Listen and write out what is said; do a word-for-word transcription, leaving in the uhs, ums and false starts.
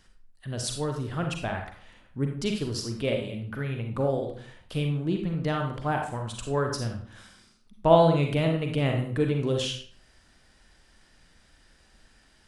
and a swarthy hunchback, ridiculously gay in green and gold, came leaping down the platforms towards him, bawling again and again in good English,